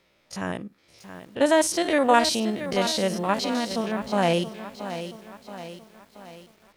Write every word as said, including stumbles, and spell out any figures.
time. But as I stood there washing dishes, watching my children play,